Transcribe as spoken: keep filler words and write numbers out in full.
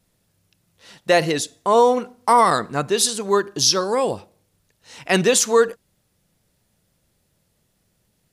that his own arm, now this is the word zeroa, and this word